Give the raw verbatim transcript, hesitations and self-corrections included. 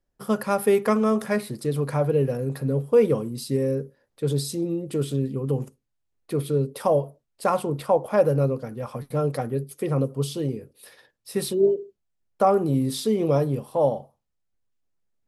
喝咖啡刚刚开始接触咖啡的人，可能会有一些就是心就是有种就是跳加速跳快的那种感觉，好像感觉非常的不适应。其实当你适应完以后，